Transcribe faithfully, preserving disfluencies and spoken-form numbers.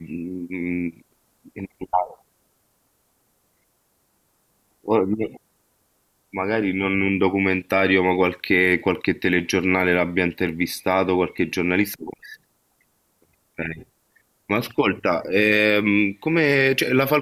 Mm, in- ora, magari non un documentario, ma qualche, qualche telegiornale l'abbia intervistato, qualche giornalista. Ok. Ma ascolta, ehm, come, cioè, la